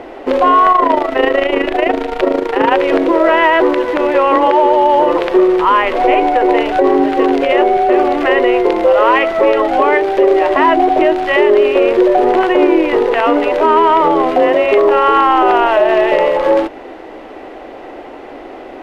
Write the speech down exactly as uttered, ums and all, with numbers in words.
So many lips have you pressed to your own. I'd hate to think that you kissed too many, but I'd feel worse if you hadn't kissed any. Please tell me how many times.